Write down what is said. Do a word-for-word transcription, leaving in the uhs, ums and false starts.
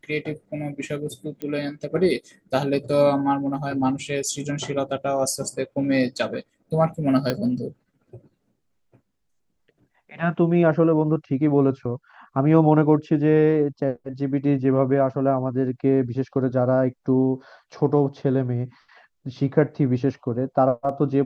Creative কোনো বিষয়বস্তু তুলে আনতে পারি, তাহলে তো আমার মনে হয় মানুষের সৃজনশীলতাটাও আস্তে আস্তে কমে যাবে। তোমার কি মনে হয় বন্ধু? এটা তুমি আসলে বন্ধু ঠিকই বলেছো। আমিও মনে করছি যে চ্যাট জিপিটি যেভাবে আসলে আমাদেরকে, বিশেষ করে যারা একটু ছোট ছেলে মেয়ে, শিক্ষার্থী বিশেষ করে, তারা তো যে